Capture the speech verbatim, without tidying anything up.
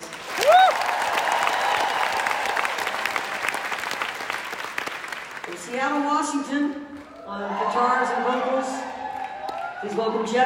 Seattle, Washington, on guitars and vocals. Please welcome Jeff.